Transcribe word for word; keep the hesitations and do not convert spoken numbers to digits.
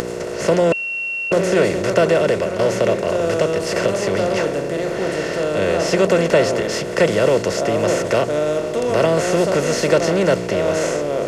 その強い豚であればなおさら、あ、豚って力強いんや、えー、仕事に対してしっかりやろうとしていますがバランスを崩しがちになっています。